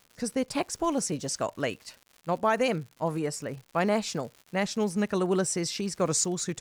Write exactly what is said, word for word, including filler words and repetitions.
because their tax policy just got leaked. Not by them, obviously, by National. National's Nicola Willis says she's got a source who